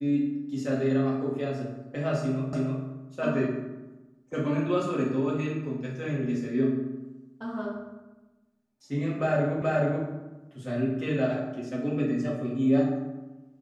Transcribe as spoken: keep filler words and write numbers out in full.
y quizá te diera más confianza. Es así, ¿no? Así, ¿no? O sea, te, te pone en duda sobre todo es el contexto en el que se dio. Sin embargo, embargo, tú sabes que, la, que esa competencia fue gigante